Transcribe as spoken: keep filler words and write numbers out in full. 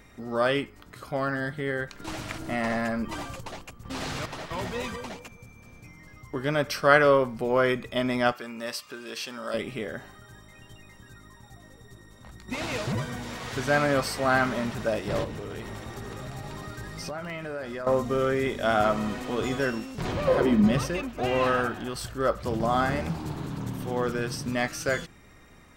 right corner here, and we're gonna try to avoid ending up in this position right here, because then he'll slam into that yellow buoy. Slamming into that yellow buoy um, will either have you miss it, or you'll screw up the line for this next section.